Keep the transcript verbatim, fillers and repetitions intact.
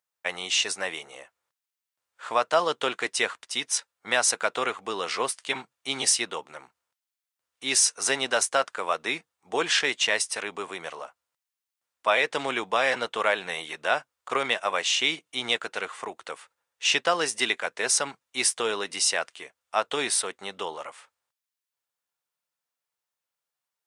а не исчезновение. Хватало только тех птиц, мясо которых было жестким и несъедобным. Из-за недостатка воды большая часть рыбы вымерла. Поэтому любая натуральная еда, кроме овощей и некоторых фруктов, считалась деликатесом и стоила десятки, а то и сотни долларов.